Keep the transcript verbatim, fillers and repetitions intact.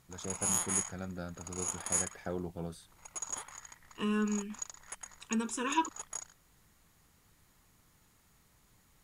ولا شايفة ان كل الكلام ده انت تفضل طول حياتك تحاول وخلاص؟ أم، انا بصراحة